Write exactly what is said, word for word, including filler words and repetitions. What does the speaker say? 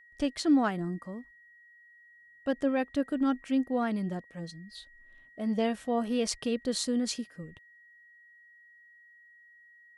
Take some wine, uncle. But the rector could not drink wine in that presence, and therefore he escaped as soon as he could.